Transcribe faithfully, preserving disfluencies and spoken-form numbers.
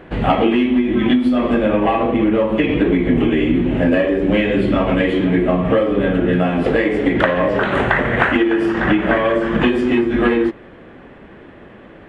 I believe we, we do something that a lot of people don't think that we can believe, and that is win this nomination to become President of the United States, because it is because this is the greatest